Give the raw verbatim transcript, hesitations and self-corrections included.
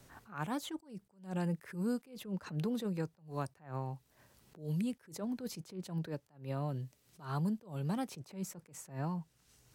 알아주고 있구나라는 그게 좀 감동적이었던 것 같아요. 몸이 그 정도 지칠 정도였다면 마음은 또 얼마나 지쳐 있었겠어요.